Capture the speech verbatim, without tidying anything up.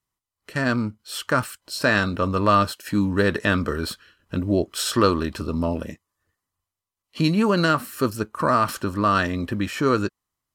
Cam scuffed sand on the last few red embers and walked slowly to the molly. He knew enough of the craft of lying to be sure that